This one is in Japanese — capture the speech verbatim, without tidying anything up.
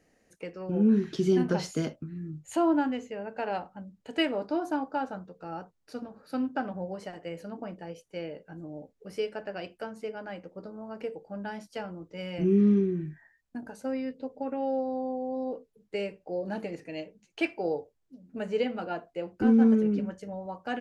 ですけど、うん、毅然として、うん、そうなんですよ。だからあの例えばお父さんお母さんとかその、その他の保護者でその子に対してあの教え方が一貫性がないと子どもが結構混乱しちゃうので、うん、なんかそういうところでこうなんていうんですかね、結構、まあ、ジレンマがあってお母さんたちの気持ちも分か